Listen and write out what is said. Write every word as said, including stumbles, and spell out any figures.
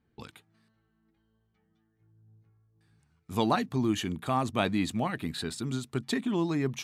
The light pollution caused by these marking systems is particularly obtrusive.